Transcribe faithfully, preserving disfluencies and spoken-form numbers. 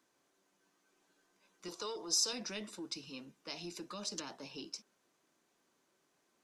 The thought was so dreadful to him that he forgot about the heat.